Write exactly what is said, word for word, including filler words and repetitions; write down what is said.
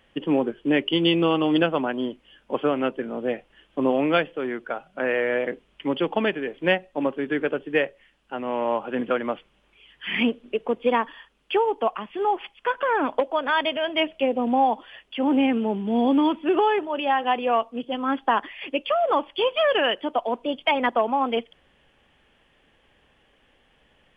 いつもですね、近隣のあの皆様にお世話になっているので、その恩返しというか、えー、気持ちを込めてですね、お祭りという形で、あのー、始めております。はい、こちら今日と明日のふつかかん行われるんですけれども、去年もものすごい盛り上がりを見せました。で、今日のスケジュールちょっと追っていきたいなと思うんです。